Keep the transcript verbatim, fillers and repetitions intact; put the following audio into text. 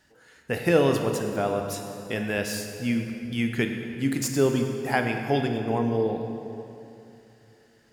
The hill is what's enveloped in this. You you could you could still be having holding a normal